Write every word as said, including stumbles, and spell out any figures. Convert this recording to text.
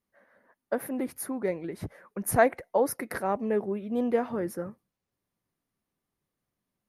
Öffentlich zugänglich und zeigt ausgegrabene Ruinen der Häuser.